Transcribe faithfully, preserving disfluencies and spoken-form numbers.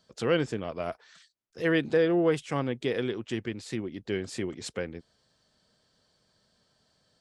or anything like that. They're in, they're always trying to get a little jib in, see what you're doing, see what you're spending.